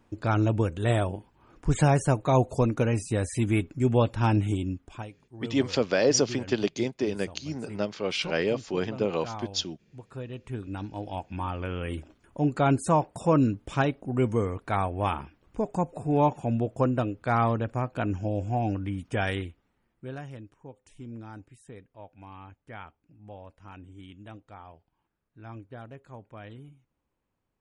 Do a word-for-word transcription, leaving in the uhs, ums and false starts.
การระเบิดแล้วผู้ชายยี่สิบเก้าคนก็ได้เสียชีวิตอยู่บ่ทานหิน Mit ihrem Verweis auf intelligente Energien nahm Frau Schreier vorhin darauf Bezug. บ่เคยได้ถูกนําเอาออกมาเลยองค์การซอกคน Pike River กล่าวว่าพวกครอบครัวของบุคคลดังกล่าวได้พากันโห่ห้องดีใจเวลาเห็นพวกทีมงานพิเศษออกมาจากบ่อถ่านหินดังกล่าวหลังจากได้เข้าไป